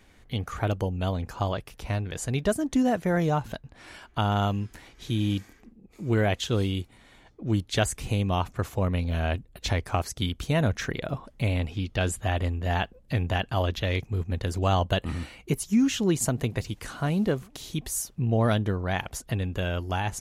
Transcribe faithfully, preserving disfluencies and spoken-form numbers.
incredible melancholic canvas, and he doesn't do that very often. Um, he, we're actually, we just came off performing a, a Tchaikovsky piano trio, and he does that in that in that elegiac movement as well. But mm-hmm. it's usually something that he kind of keeps more under wraps. And in the last